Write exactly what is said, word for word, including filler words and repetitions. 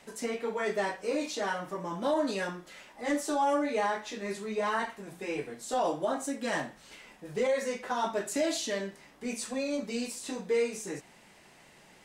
to take away that H atom from ammonium, and so our reaction is reactant favored. So once again, there's a competition between these two bases.